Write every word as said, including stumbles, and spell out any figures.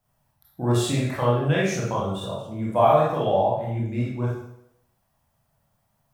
receive condemnation upon themselves. When you violate the law and you meet with